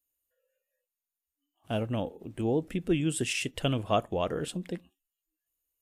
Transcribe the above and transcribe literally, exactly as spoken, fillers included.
I don't know. Do old people use a shit ton of hot water or something?